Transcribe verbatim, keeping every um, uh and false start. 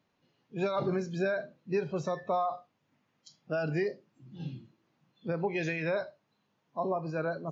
Yüce Rabbimiz bize bir fırsat daha verdi ve bu geceyi de Allah bizlere